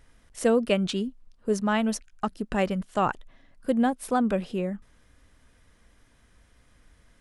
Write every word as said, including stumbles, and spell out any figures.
So Genji, whose mind was occupied in thought, could not slumber here.